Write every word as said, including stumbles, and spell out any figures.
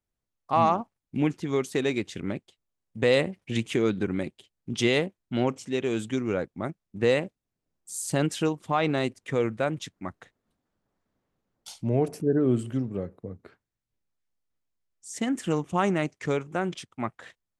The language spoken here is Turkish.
A. Multiverse'i ele geçirmek. B. Rick'i öldürmek. C. Morty'leri özgür bırakmak. D. Central Finite Curve'den çıkmak. Morty'leri özgür bırakmak. Central Finite Curve'den çıkmak.